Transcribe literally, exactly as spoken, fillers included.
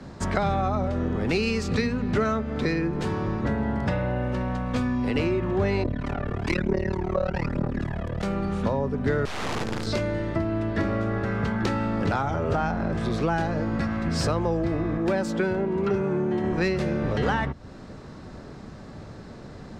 Car when he's too drunk to, and he'd wink, give me money for the girls, and our lives was like some old western movie, like